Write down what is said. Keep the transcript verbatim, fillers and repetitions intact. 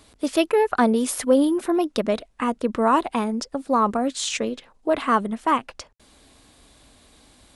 The figure of Undy swinging from a gibbet at the broad end of Lombard Street would have an effect.